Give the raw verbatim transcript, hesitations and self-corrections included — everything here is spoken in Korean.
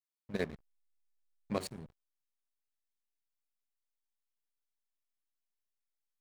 네네. 맞습니다.